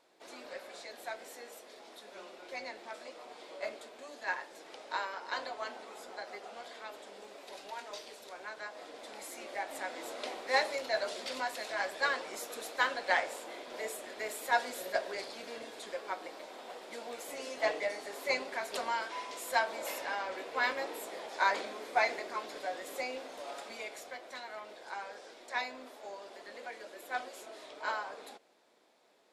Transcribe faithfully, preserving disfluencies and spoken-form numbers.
efficient services to the Kenyan public, and to do that uh, under one roof so that they do not have to move from one office to another to receive that service. The other thing that the Huduma Center has done is to standardize this, the service that we're giving to the public. You will see that there is the same customer service uh, requirements. Uh, you will find the counters are the same. We expect turnaround uh, time for the delivery of the service uh, to